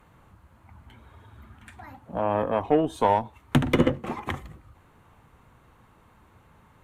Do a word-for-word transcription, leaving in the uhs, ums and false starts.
uh, a hole saw.